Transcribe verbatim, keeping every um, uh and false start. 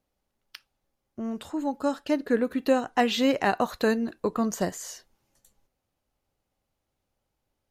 On trouve encore quelques locuteurs âgés à Horton, au Kansas.